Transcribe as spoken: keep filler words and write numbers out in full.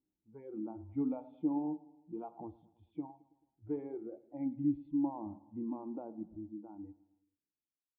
vers la violation de la Constitution, vers un glissement du mandat du président en exercice.